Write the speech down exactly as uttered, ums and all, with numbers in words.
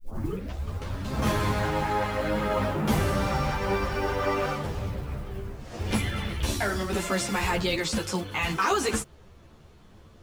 I remember the first time I had Jägerschnitzel, and I was excited.